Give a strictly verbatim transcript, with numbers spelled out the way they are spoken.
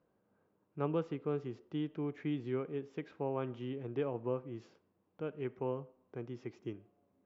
number sequence is T two three zero eight six four one G and date of birth is third April twenty sixteen